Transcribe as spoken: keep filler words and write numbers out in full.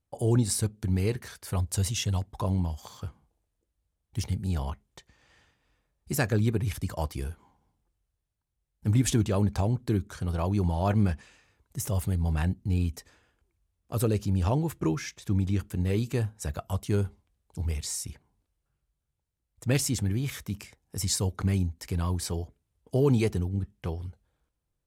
ohne dass es jemand merkt, französischen Abgang machen. Das ist nicht meine Art. Ich sage lieber richtig Adieu. Am liebsten würde ich allen die Hand drücken oder alle umarmen. Das darf man im Moment nicht. Also lege ich meinen Hang auf die Brust, tue mich leicht verneigen, sage Adieu und Merci. Das Merci ist mir wichtig. Es ist so gemeint, genau so. Ohne jeden Unterton.